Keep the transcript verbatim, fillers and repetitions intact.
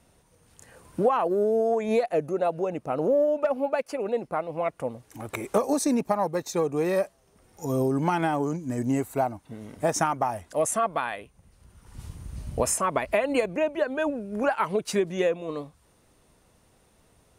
wa wo ye adu na bo nipa no wo be ho be kire wo nipa no ho ato no okay o si nipa no be kire do ye olumana na ni efla no e san bai o san bai o san bai en de bre bia mewura aho kire bia mu no